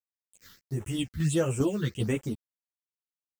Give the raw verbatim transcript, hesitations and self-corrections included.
Depuis plusieurs jours, le Québec est